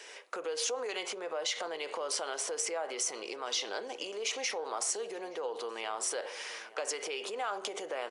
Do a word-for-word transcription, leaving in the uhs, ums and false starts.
Kıbrıs Rum Yönetimi Başkanı Nikos Anastasiadis'in imajının iyileşmiş olması yönünde olduğunu yazdı. Gazete yine ankete dayanan